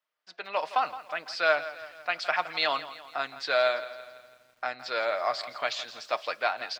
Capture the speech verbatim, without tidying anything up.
It's been a lot of fun. Thanks, uh, thanks for having me on and uh, and uh, asking questions and stuff like that. And it's